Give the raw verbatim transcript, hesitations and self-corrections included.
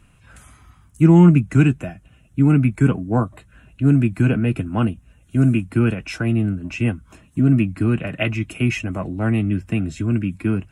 You don't want to be good at that. You want to be good at work. You want to be good at making money. You want to be good at training in the gym. You want to be good at education about learning new things. You want to be good